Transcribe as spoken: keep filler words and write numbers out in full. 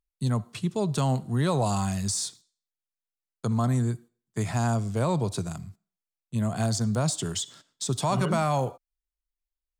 you know, people don't realize the money that they have available to them, you know, as investors. So talk mm-hmm. about